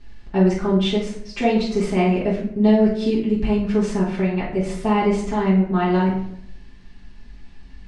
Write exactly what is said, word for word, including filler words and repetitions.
I was conscious, strange to say, of no acutely painful suffering at this saddest time of my life.